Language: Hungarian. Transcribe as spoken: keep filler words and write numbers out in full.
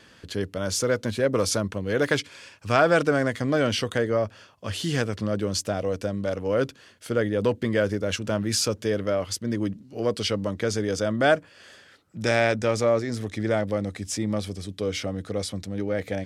hogyha éppen ezt szeretné, hogy ebből a szempontból érdekes. Valverde meg nekem nagyon sokáig a, a hihetetlen nagyon sztárolt ember volt, főleg ugye a doppingeltiltás után visszatérve, azt mindig úgy óvatosabban kezeli az ember, de, de az az Innsbrucki világbajnoki cím az volt az utolsó, amikor azt mondtam, hogy jó, el kell